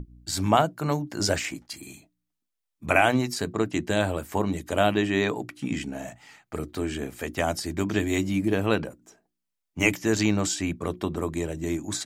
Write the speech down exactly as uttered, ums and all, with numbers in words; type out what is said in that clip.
Zmáknout zašití. Bránit se proti téhle formě krádeže je obtížné, protože feťáci dobře vědí, kde hledat. Někteří nosí proto drogy raději u